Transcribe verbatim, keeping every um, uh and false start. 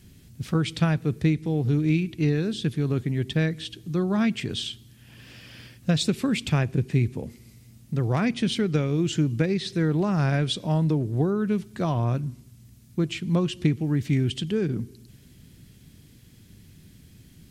The first type of people who eat is, if you look in your text, the righteous. That's the first type of people. The righteous are those who base their lives on the Word of God, which most people refuse to do.